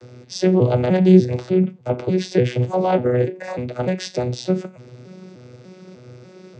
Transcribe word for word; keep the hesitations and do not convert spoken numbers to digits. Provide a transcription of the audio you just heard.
Simple amenities include a police station, a library, and an extensive